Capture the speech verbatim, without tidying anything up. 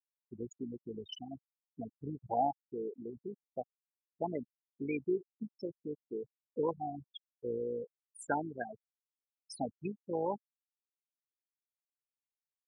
Je vais essayer de mettre les chances sont plus grandes que les autres. Quand même, les deux petites sociétés, Orange et Sunrise, sont plus forts